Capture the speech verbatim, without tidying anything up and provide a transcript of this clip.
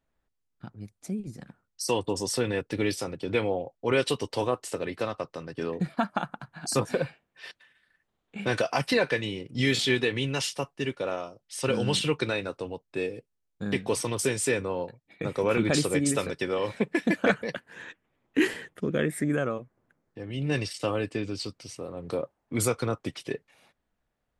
あ、めっちゃいいじゃん。そうそうそう、そういうのやってくれてたんだけど、でも、俺はちょっと尖ってたから行かなかったんだけど、そう、なんか明らかに優秀でみんな慕ってるから、それ面うん、白くないなと思って、うん。結構その先生の、なんか悪尖り口とか言ってたんすぎでしょ。だけど、尖りすぎだろ。いや、みんなに慕われてるとちょっとさ、なんか、うざくなってきて。